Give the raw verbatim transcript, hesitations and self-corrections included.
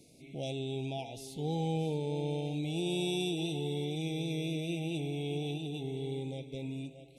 والمعصومين بنيك